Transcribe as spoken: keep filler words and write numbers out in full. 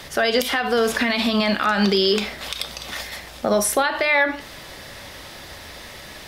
So I just have those kind of hanging on the little slot there.